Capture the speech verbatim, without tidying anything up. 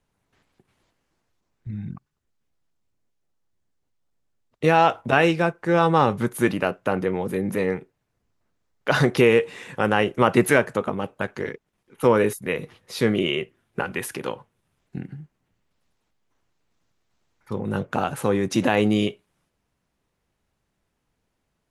うん。いや、大学はまあ物理だったんで、もう全然関係はない。まあ哲学とか全く、そうですね、趣味なんですけど。うん、そう、なんかそういう時代に